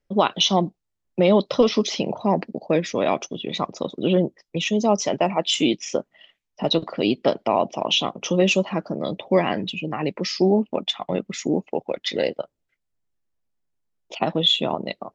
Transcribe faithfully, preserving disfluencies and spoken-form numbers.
晚上没有特殊情况不会说要出去上厕所，就是你你睡觉前带他去一次，他就可以等到早上，除非说他可能突然就是哪里不舒服，肠胃不舒服或者之类的，才会需要那样。